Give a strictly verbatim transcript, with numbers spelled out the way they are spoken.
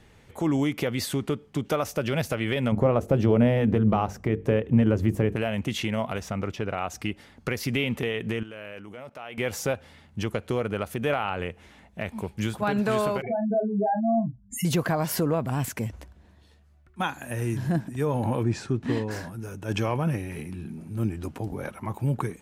colui che ha vissuto tutta la stagione, sta vivendo ancora la stagione del basket nella Svizzera italiana in Ticino, Alessandro Cedraschi, presidente del Lugano Tigers, giocatore della Federale. Ecco, giusto quando, per, giusto per... quando a Lugano si giocava solo a basket. Ma eh, io ho vissuto da, da giovane, il, non il dopoguerra, ma comunque